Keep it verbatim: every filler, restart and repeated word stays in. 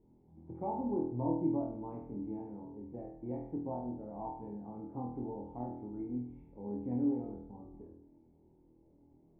The problem with multi-button mice in general is that the extra buttons are often uncomfortable, hard to reach, or generally unresponsive.